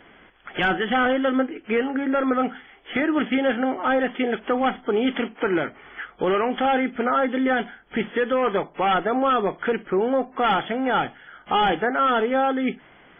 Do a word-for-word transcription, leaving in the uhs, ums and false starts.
Ýazy şahylarymyz gelin gyllarymyň her bir sinesiniň aýratçylyklykda waspyny ýitiripdirler. Olaryň tarypyny aýdylýan pisse dodok, badam waba, kirpiň okkaşyň ýaly, aýdan ary ýaly